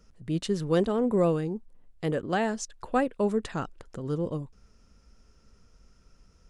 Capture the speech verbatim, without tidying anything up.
The beeches went on growing, and at last quite overtopped the little oak.